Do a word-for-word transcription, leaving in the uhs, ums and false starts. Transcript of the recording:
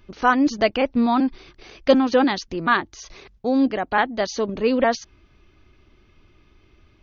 fans d'aquest món que no són estimats. Un grapat de somriures